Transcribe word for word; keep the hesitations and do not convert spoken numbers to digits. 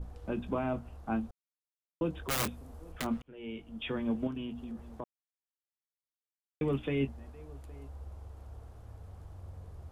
as well, and good scores from play, ensuring a one eighteen. They will face